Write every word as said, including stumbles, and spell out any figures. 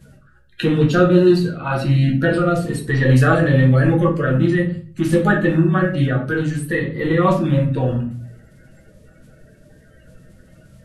que muchas veces así personas especializadas en el lenguaje no corporal dicen que usted puede tener un mal día, pero si usted eleva su mentón